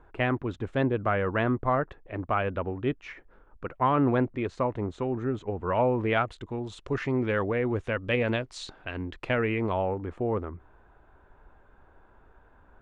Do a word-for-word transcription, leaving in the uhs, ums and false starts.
Camp was defended by a rampart and by a double ditch, but on went the assaulting soldiers over all the obstacles, pushing their way with their bayonets and carrying all before them.